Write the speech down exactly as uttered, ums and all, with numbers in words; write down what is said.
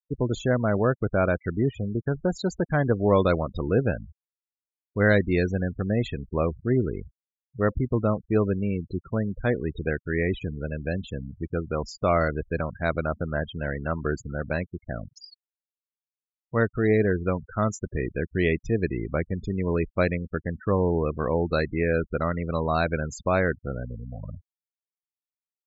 people to share my work without attribution because that's just the kind of world I want to live in, where ideas and information flow freely, where people don't feel the need to cling tightly to their creations and inventions because they'll starve if they don't have enough imaginary numbers in their bank accounts, where creators don't constipate their creativity by continually fighting for control over old ideas that aren't even alive and inspired for them anymore.